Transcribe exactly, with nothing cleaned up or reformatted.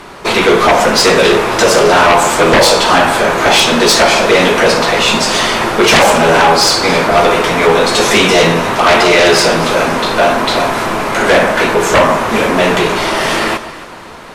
Particular conference in that it does allow for lots of time for question and discussion at the end of presentations, which often allows, you know, other people in the audience to feed in ideas and, and, and uh, prevent people from, you know, maybe